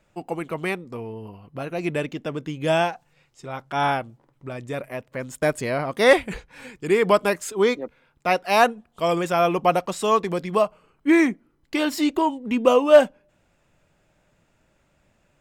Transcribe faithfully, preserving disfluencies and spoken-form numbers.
Mau komen-komen tuh. Balik lagi dari kita bertiga. Silakan belajar advance stats ya. Oke okay? Jadi buat next week yep. Tight end, kalau misalnya lu pada kesel tiba-tiba, ih Kelsey kok di bawah,